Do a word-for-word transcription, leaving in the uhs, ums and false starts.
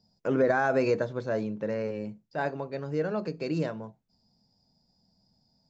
Volver a Vegeta Super Saiyan tres. O sea, como que nos dieron lo que queríamos.